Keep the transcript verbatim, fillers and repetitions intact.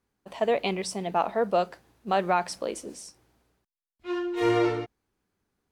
with Heather Anderson about her book, Mud Rocks Blazes.